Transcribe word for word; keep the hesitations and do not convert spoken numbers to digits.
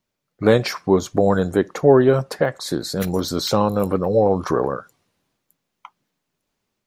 Lynch was born in Victoria, Texas, and was the son of an oil driller.